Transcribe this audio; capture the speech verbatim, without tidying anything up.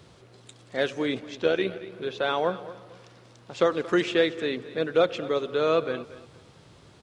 As we study this hour, I certainly appreciate the introduction, Brother Dub, and